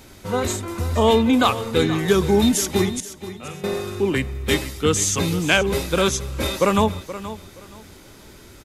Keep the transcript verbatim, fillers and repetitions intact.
El ninot de llegums cuits, polítiques són neutres, però no, però no.